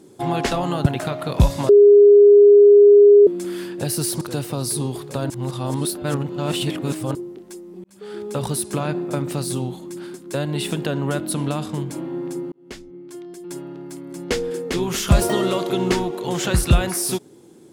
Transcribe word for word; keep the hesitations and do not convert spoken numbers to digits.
Mal Downer, dann die Kacke auch mal. Es ist der Versuch, dein Rahmen ist ein Architel von. Doch es bleibt beim Versuch, denn ich find deinen Rap zum Lachen. Du schreist nur laut genug, um scheiß Lines zu